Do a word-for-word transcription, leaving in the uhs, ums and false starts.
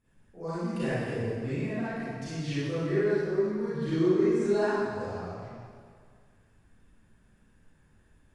Well, you can't help me, and I can teach you from here as though you were Julie's lapdog.